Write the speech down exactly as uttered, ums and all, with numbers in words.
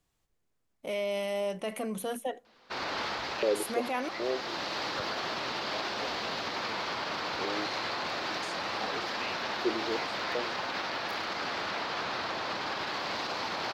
آه، ده كان مسلسل. آه، لسه. سمعتي عنه؟ كل ده.